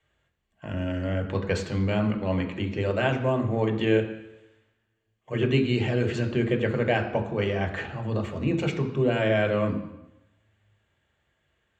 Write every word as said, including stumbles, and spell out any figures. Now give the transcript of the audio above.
podcastünkben, valamelyik weekly adásban, hogy, hogy a digi előfizetőket gyakorlatilag átpakolják a Vodafone infrastruktúrájára,